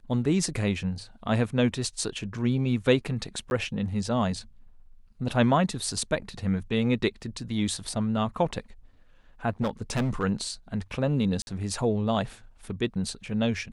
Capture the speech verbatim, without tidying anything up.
On these occasions I have noticed such a dreamy, vacant expression in his eyes that I might have suspected him of being addicted to the use of some narcotic, had not the temperance and cleanliness of his whole life forbidden such a notion.